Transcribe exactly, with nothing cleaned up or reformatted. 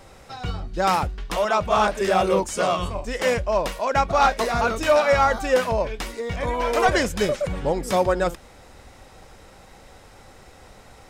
Yeah, how the party you look so? T A O, how the party you look so? T O A R T A O. What a business? Monks are when you